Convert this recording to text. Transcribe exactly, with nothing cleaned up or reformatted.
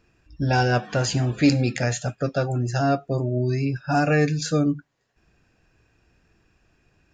La adaptación fílmica está protagonizada por Woody Harrelson,